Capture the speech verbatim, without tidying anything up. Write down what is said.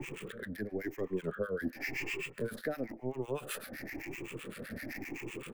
get away from you in a hurry. And it's got an on-off